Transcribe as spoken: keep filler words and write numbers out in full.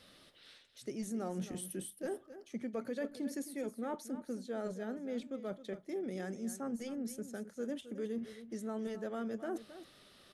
İşte izin almış üst üste. Çünkü bakacak kimsesi yok. Ne yapsın kızcağız yani mecbur bakacak değil mi? Yani insan değil misin sen? Kıza demiş ki böyle izin almaya devam eder.